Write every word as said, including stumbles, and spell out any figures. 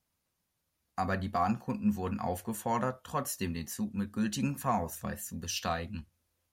Aber die Bahnkunden wurden aufgefordert, trotzdem den Zug mit gültigem Fahrausweis zu besteigen.